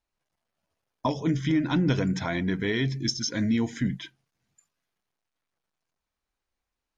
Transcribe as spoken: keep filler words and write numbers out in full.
Auch in vielen anderen Teilen der Welt ist es ein Neophyt.